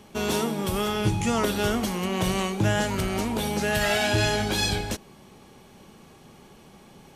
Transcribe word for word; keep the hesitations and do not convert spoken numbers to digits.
Gördüm ben de.